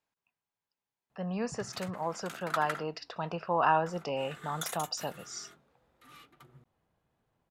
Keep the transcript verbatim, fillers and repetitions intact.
The new system also provided twenty-four hours a day non-stop service.